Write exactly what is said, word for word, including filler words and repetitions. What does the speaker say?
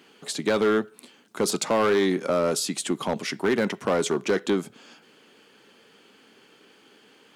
works together. Kasatari uh, seeks to accomplish a great enterprise or objective.